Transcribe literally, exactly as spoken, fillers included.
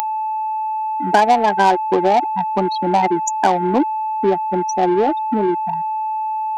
Va delegar el poder a funcionaris eunucs i a consellers militars.